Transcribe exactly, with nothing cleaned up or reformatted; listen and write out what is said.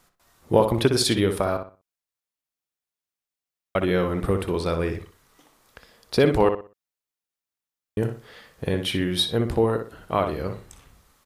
Welcome to the studio file, audio in Pro Tools L E. To import, and choose Import Audio.